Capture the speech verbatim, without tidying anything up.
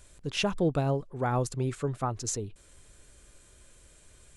The chapel bell roused me from fantasy.